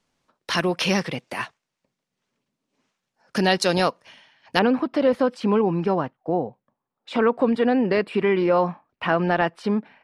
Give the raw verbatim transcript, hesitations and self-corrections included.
바로 계약을 했다. 그날 저녁 나는 호텔에서 짐을 옮겨왔고 셜록 홈즈는 내 뒤를 이어 다음 날 아침